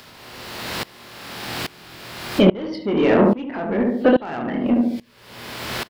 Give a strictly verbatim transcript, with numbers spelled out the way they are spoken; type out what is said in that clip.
In this video, we cover the File menu.